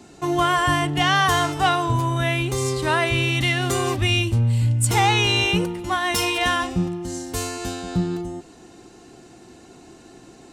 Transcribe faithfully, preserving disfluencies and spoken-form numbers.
What I've always tried to be, take my eyes